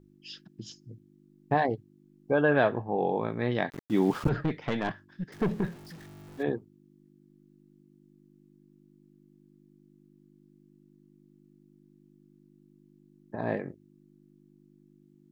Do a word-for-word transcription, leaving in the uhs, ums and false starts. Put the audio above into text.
ใช่ ก็เลยแบบ โอ้โฮ ไม่อยาก อยู่ ใกล้น้ำ เออ ใช่